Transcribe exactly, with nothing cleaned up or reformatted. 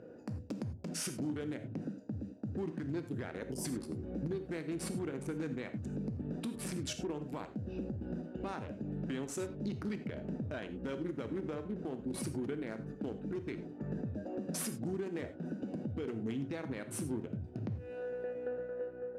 SeguraNet. Porque navegar é preciso. Navega em segurança na net. Tu decides por onde vai. Para, pensa e clica em w w w ponto seguranet ponto p t. SeguraNet. Para uma internet segura.